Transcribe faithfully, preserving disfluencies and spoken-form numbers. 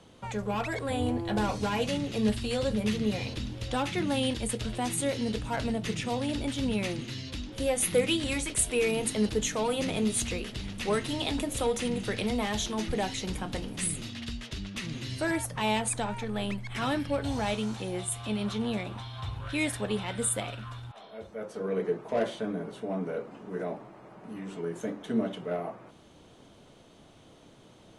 Doctor Robert Lane about writing in the field of engineering. Doctor Lane is a professor in the Department of Petroleum Engineering. He has thirty years experience in the petroleum industry, working and consulting for international production companies. First, I asked Doctor Lane how important writing is in engineering. Here's what he had to say. That's a really good question, and it's one that we don't usually think too much about.